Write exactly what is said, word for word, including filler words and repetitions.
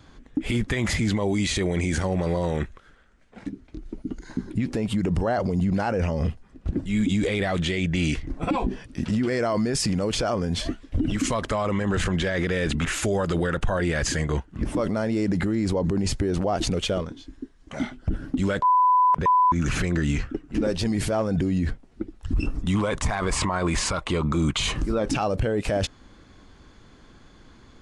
He thinks he's Moesha when he's home alone. You think you the brat when you not at home. You you ate out J D. Oh. You ate out Missy, no challenge. You fucked all the members from Jagged Edge before the Where the Party At single. You fucked ninety-eight degrees while Britney Spears watched, no challenge. You let finger you. You let Jimmy Fallon do you. You let Tavis Smiley suck your gooch. You let Tyler Perry cash.